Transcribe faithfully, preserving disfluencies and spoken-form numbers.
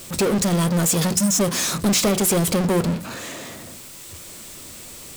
die Unterlagen aus ihrer Tasche und stellte sie auf den Boden.